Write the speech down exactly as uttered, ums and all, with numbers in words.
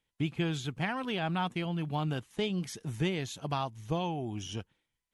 because apparently I'm not the only one that thinks this about those